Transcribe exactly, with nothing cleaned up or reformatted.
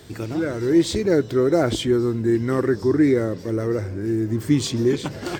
¿no? Claro, ese era otro Horacio, donde no recurría a palabras eh, difíciles,